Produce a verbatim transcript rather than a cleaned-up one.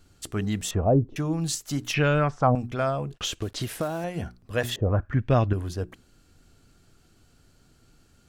Disponible sur iTunes, Stitcher, SoundCloud, Spotify, bref, sur la plupart de vos applications.